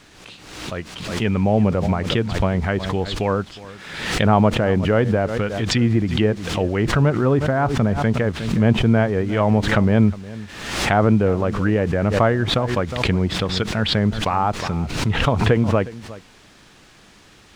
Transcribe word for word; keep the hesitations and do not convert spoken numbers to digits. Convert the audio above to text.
like in the moment of my kids playing high school sports and how much I enjoyed that, but it's easy to get away from it really fast, and I think I've mentioned that. You almost come in having to like re-identify yourself, like can we still sit in our same spots and you know things like